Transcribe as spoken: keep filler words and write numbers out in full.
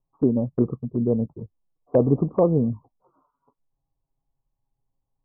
Sim, né? Pelo que eu tô entendendo aqui. Você abriu tudo sozinho.